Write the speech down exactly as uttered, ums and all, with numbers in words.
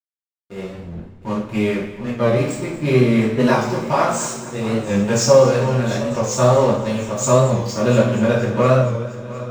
Eh, porque me parece que The Last of Us eh, empezó a ver bueno, el año pasado o el año pasado cuando sale la primera temporada.